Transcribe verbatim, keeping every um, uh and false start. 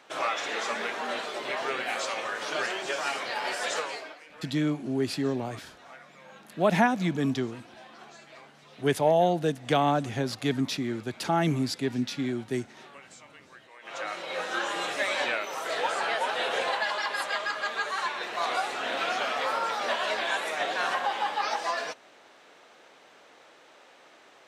last year, something we really do somewhere great. So, to do with your life. What have you been doing with all that God has given to you, the time he's given to you? The